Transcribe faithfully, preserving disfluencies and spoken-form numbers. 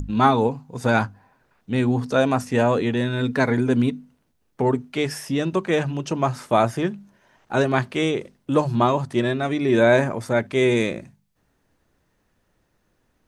mago, o sea, me gusta demasiado ir en el carril de mid porque siento que es mucho más fácil. Además que los magos tienen habilidades, o sea, que